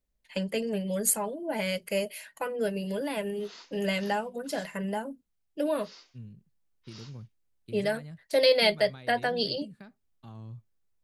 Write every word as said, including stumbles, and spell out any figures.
hành tinh mình muốn sống và cái con người mình muốn làm làm đâu, muốn trở thành đâu, đúng không? Ừ, thì đúng rồi. Thì Thì đó, ra nhá, cho nên là nhưng mà ta mày ta, ta nghĩ. nghĩ đến cái khác. Ờ,